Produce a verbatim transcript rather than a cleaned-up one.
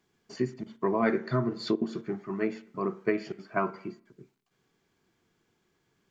Systems provide a common source of information about a patient's health history.